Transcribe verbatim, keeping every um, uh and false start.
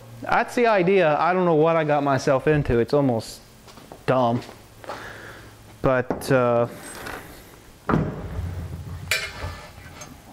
That's the idea. I don't know what I got myself into. It's almost dumb. But, uh,